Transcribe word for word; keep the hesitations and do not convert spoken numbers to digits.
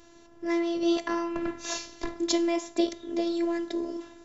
Like maybe um gymnastic, then you want to